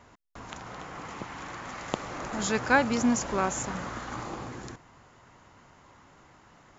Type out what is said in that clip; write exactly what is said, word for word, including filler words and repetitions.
жк бизнес класса